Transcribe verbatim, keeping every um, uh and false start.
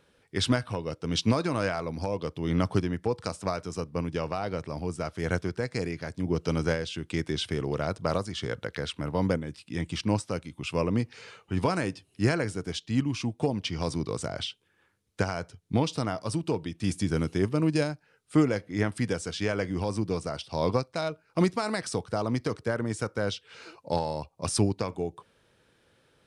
és meghallgattam, és nagyon ajánlom hallgatóinknak, hogy a mi podcast változatban ugye a vágatlan hozzáférhető, tekerjék át nyugodtan az első két és fél órát, bár az is érdekes, mert van benne egy ilyen kis nosztalgikus valami, hogy van egy jellegzetes stílusú komcsi hazudozás. Tehát mostanában az utóbbi tíz-tizenöt évben ugye főleg ilyen fideszes jellegű hazudozást hallgattál, amit már megszoktál, ami tök természetes, a, a szótagok,